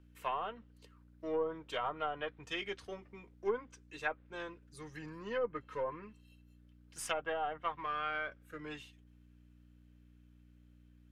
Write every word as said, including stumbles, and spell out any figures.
gefahren und wir haben da einen netten Tee getrunken und ich habe ein Souvenir bekommen. Das hat er einfach mal für mich